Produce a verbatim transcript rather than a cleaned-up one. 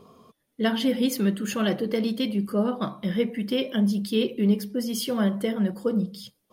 L'argérisme touchant la totalité du corps est réputé indiquer une exposition interne chronique.